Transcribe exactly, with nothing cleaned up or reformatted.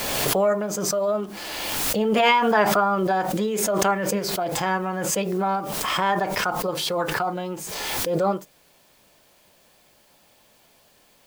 performance and so on. In the end, I found that these alternatives by Tamron and Sigma had a couple of shortcomings. They don't